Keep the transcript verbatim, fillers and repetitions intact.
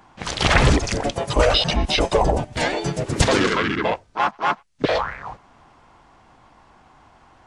増やしていっちゃった。はいはいは。